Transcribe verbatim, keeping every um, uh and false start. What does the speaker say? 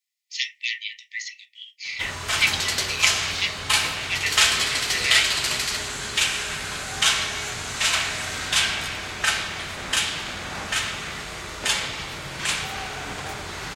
สามวันเนี่ยต้องไปสิงคโปร์แต่ก็ไม่ได้อยากไปวันนั้น